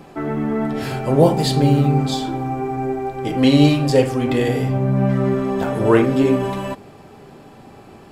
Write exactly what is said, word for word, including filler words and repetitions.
And what this means, it means every day, that ringing